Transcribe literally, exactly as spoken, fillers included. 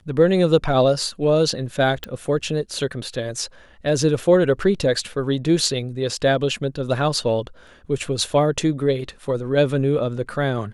The burning of the palace was, in fact, a fortunate circumstance, as it afforded a pretext for reducing the establishment of the household, which was far too great for the revenue of the crown.